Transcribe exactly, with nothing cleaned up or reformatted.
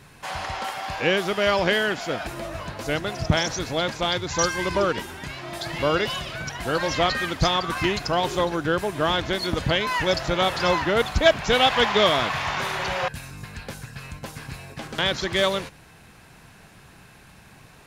Isabel Harrison. Simmons passes left side of the circle to Burdick. Burdick dribbles up to the top of the key, crossover dribble, drives into the paint, flips it up, no good, tips it up and good. Massagillen